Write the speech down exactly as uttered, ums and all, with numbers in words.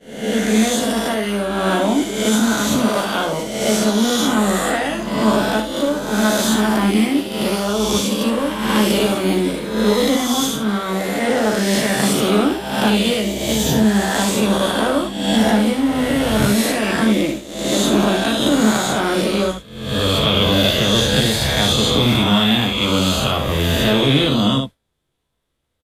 Continuare aquí en nuestra provincia de Gobierno.